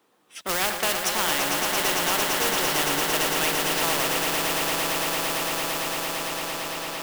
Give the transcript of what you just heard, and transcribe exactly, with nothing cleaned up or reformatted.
For at that time it had not occurred to him that it might be followed.